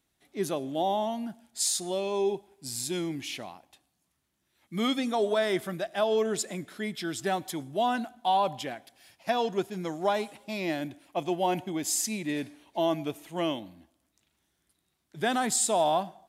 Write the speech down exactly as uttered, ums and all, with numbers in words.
is a long, slow zoom shot, moving away from the elders and creatures down to one object held within the right hand of the one who is seated on the throne. Then I saw